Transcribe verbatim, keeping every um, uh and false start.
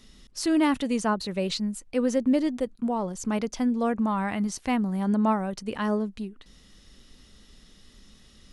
Soon after these observations, it was admitted that Wallace might attend Lord Mar and his family on the morrow to the Isle of Bute.